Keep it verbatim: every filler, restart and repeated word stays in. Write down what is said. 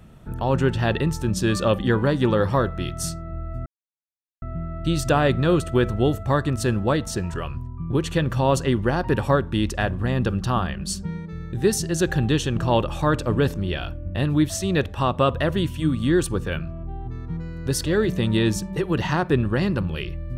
Aldrich had instances of irregular heartbeats. He's diagnosed with Wolff-Parkinson-White syndrome, which can cause a rapid heartbeat at random times. This is a condition called heart arrhythmia, and we've seen it pop up every few years with him. The scary thing is, it would happen randomly.